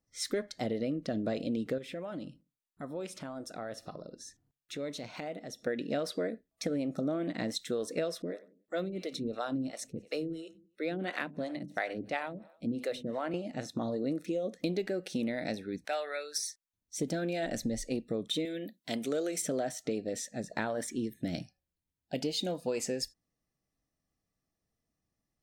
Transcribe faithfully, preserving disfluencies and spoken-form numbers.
Script editing done by Inigo Sherwani. Our voice talents are as follows. Georgia Head as Bertie Aylesworth, Tillian Colon as Jules Aylesworth, Romeo DiGiovanni as Kit Bailey, Brianna Applin as Friday Dow, Inigo Sherwani as Molly Wingfield, Indigo Keener as Ruth Belrose, Sidonia as Miss April June, and Lily Celeste Davis as Alice Eve May. Additional voices